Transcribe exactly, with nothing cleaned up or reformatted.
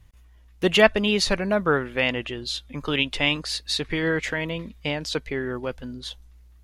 The Japanese had a number of advantages, including tanks, superior training, and superior weapons.